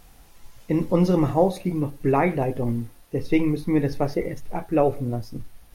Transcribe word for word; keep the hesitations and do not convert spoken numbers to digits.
In unserem Haus liegen noch Bleileitungen, deswegen müssen wir das Wasser erst ablaufen lassen.